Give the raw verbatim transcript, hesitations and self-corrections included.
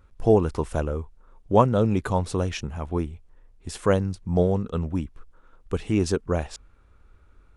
Poor little fellow, one only consolation have we, his friends mourn and weep, but he is at rest.